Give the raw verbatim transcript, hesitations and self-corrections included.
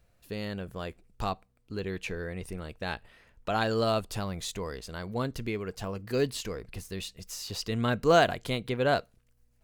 fan of like pop literature or anything like that, but I love telling stories, and I want to be able to tell a good story because there's it's just in my blood. I can't give it up.